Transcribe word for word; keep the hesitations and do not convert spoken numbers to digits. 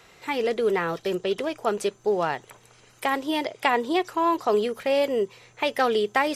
ให้ฤดูหนาวเต็มไปด้วยความเจ็บปวดการเฮียการเฮี้ยข้องของยูเครนให้เกาหลีใต้